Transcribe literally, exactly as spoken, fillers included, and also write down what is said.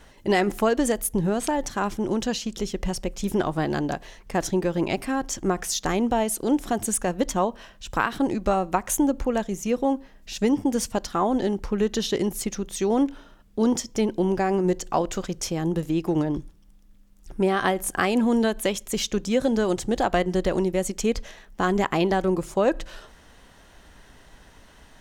In einem vollbesetzten Hörsaal trafen unterschiedliche Perspektiven aufeinander. Katrin Göring-Eckardt, Max Steinbeiß und Franziska Wittau sprachen über wachsende Polarisierung, schwindendes Vertrauen in politische Institutionen und den Umgang mit autoritären Bewegungen. Mehr als hundertsechzig Studierende und Mitarbeitende der Universität waren der Einladung gefolgt.